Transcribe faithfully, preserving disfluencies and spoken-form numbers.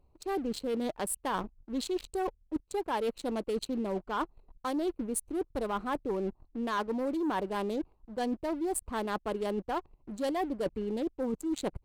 च्या दिशेने असता विशिष्ट उच्च कार्यक्षमतेची नौका अनेक विस्तृत प्रवाहातून नागमोडी मार्गाने गंतव्यस्थानापर्यंत जलद गतीने पोहोचू शकते.